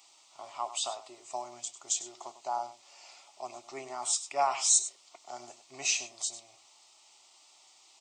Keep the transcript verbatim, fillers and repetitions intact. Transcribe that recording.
and helps out the environment, because it will cut down on the greenhouse gas and emissions and